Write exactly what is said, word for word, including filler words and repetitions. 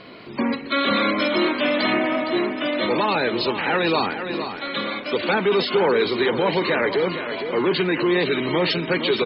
The Lives of Harry Lime. The fabulous stories of the immortal character, originally created in the motion pictures of